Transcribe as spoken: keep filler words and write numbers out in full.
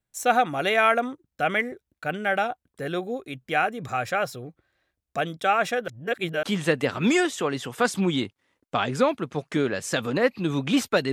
सः मलयाळम्, तमिळ्, कन्नड, तेलुगु इत्यादिभाषासु पञ्चाशदधिक